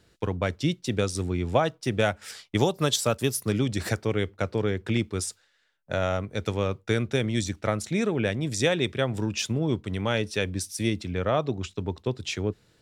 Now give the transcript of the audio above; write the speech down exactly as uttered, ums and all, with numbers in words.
поработить тебя, завоевать тебя. И вот, значит, соответственно, люди, которые, которые клипы с э, этого тэ эн тэ Music транслировали, они взяли и прям вручную, понимаете, обесцветили радугу, чтобы кто-то чего-то